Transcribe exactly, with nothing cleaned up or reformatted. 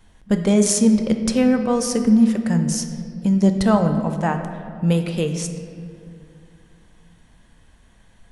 But there seemed a terrible significance in the tone of that "make haste."